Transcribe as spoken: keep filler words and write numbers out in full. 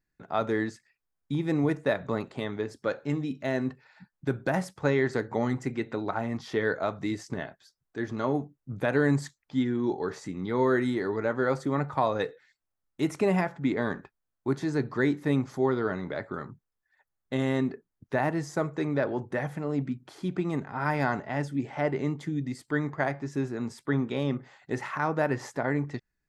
others, even with that blank canvas. But in the end, the best players are going to get the lion's share of these snaps. There's no veteran skew or seniority or whatever else you want to call it. It's going to have to be earned, which is a great thing for the running back room. And that is something that we'll definitely be keeping an eye on as we head into the spring practices and the spring game, is how that is starting to